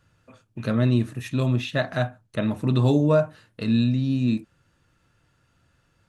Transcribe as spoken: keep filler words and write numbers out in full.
وكمان يفرش لهم الشقة. كان المفروض هو اللي